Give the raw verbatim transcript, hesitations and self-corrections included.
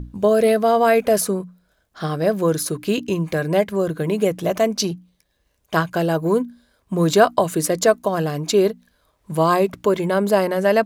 बरें वा वायट आसूं, हांवें वर्सुकी इंटरनॅट वर्गणी घेतल्या तांची, ताका लागून म्हज्या ऑफिसाच्या कॉलांचेर वायट परिणाम जायना जाल्यार पुरो.